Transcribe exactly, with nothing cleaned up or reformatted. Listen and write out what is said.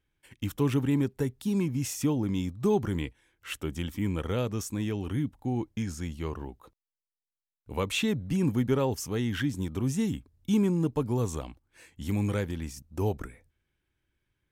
и в то же время такими веселыми и добрыми, что дельфин радостно ел рыбку из ее рук. Вообще, Бин выбирал в своей жизни друзей именно по глазам. Ему нравились добрые.